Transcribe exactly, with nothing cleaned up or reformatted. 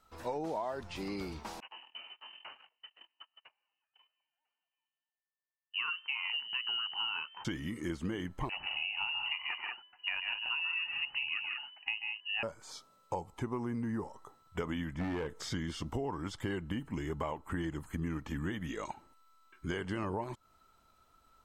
O R G. C is made possible. S of Tivoli, New York. W D X C supporters care deeply about Creative Community Radio. Their generosity